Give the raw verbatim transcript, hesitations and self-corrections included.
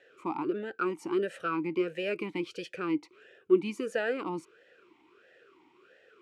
vor allem als eine Frage der Wehrgerechtigkeit, und diese sei aus